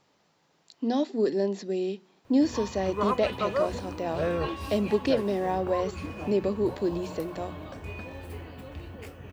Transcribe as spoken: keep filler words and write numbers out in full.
North Woodlands Way, New Society Backpackers' Hotel, and Bukit Merah West Neighbourhood Police Centre.